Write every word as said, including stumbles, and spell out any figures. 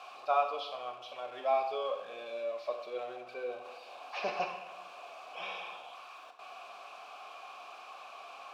Sono, sono arrivato e ho fatto veramente